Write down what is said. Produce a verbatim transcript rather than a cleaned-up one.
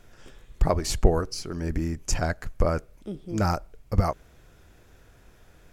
probably sports or maybe tech, but mm-hmm. not about.